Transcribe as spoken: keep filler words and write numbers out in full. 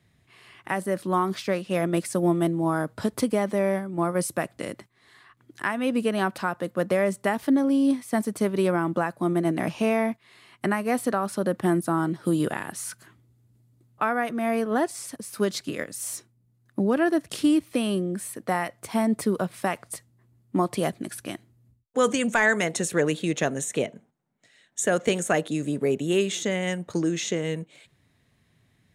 as if long straight hair makes a woman more put together, more respected. I may be getting off topic, but there is definitely sensitivity around Black women and their hair, and I guess it also depends on who you ask. All right, Mary, let's switch gears. What are the key things that tend to affect multi-ethnic skin? Well, the environment is really huge on the skin. So things like U V radiation, pollution.